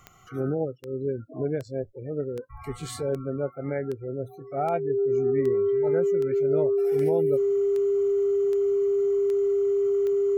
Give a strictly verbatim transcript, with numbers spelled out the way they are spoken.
le nuove, per esempio, noi abbiamo sempre pensato che, che ci sarebbe andata meglio per i nostri padri e così via, adesso invece no, il mondo